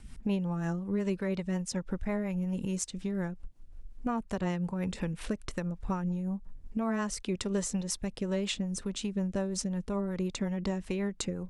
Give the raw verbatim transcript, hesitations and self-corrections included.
Meanwhile, really great events are preparing in the east of Europe. Not that I am going to inflict them upon you, nor ask you to listen to speculations which even those in authority turn a deaf ear to.